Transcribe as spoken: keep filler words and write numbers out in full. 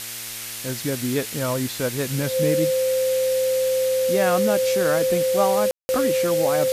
It's going to be, you know, you said hit and miss maybe? Yeah, I'm not sure. I think, well, I'm pretty sure we'll have